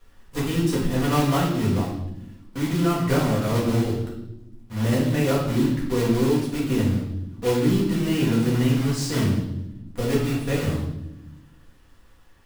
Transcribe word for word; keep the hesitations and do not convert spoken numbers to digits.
The gates of heaven are lightly locked. We do not guard our gold. Men may uproot where worlds begin, or lead the name of the nameless sin, but if we fail,